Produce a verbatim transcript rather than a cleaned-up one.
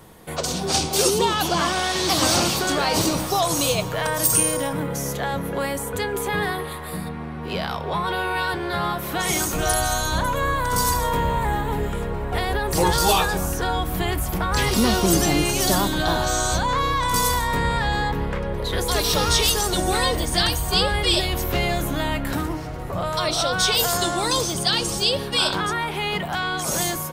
Never try to fool me. Gotta get up, stop wasting time. Yeah, I wanna run off and fly. And I'm telling myself it's fine. Nothing can stop us. Just I shall change the world as I see fit. I shall change the world as I see fit.